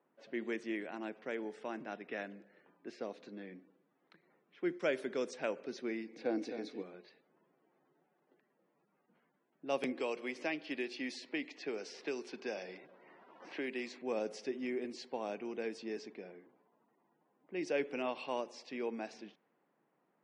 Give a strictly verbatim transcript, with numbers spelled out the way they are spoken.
to be with you, and I pray we'll find that again this afternoon. Shall we pray for God's help as we turn to his word? Loving God, we thank you that you speak to us still today through these words that you inspired all those years ago. Please open our hearts to your message.